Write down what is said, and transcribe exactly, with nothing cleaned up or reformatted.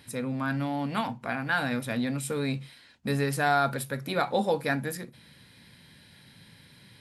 El ser humano no, para nada. O sea, yo no soy desde esa perspectiva. Ojo, que antes